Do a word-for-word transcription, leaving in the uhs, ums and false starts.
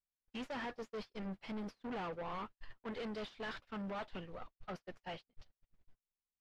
Dieser hatte sich im Peninsular War und in der Schlacht von Waterloo ausgezeichnet.